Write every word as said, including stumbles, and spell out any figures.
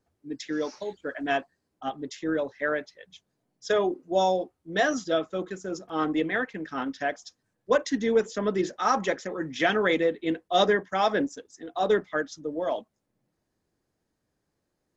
material culture and that uh, material heritage. So while Mezda focuses on the American context, what to do with some of these objects that were generated in other provinces, in other parts of the world?